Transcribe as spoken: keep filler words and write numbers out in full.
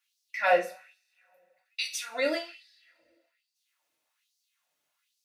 because it's really